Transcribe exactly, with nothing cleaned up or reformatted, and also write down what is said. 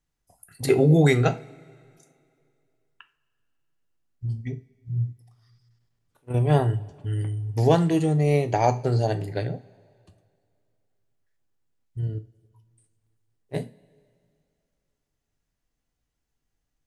이제 오곡인가? 음, 그러면 음, 무한도전에 나왔던 사람인가요? 음, 네?